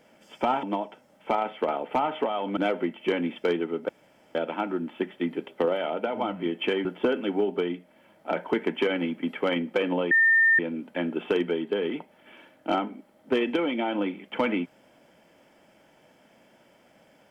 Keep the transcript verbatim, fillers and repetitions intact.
It's fast, not fast rail. Fast rail an average journey speed of about one hundred sixty per hour. That won't be achieved. It certainly will be a quicker journey between Beenleigh and, and the C B D. Um, they're doing only twenty